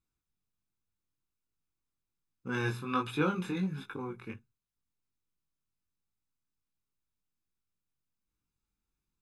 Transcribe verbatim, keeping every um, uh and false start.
Es una opción, sí, es como que...